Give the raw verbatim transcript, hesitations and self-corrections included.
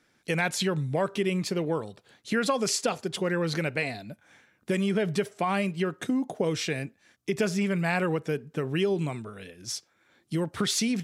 and that's your marketing to the world. Here's all the stuff that Twitter was going to ban. Then you have defined your coup quotient. It doesn't even matter what the, the real number is. Your perceived